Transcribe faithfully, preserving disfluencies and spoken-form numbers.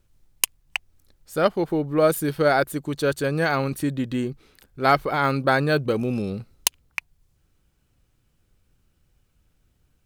Seƒoƒoblɔ si ƒe atikutsetse nye aŋutiɖiɖi la ƒe aŋgba nye gbemumu.